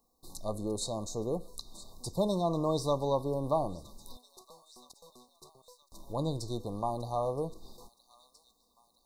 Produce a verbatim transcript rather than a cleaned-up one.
of your sound trigger, depending on the noise level of your environment. One thing to keep in mind, however,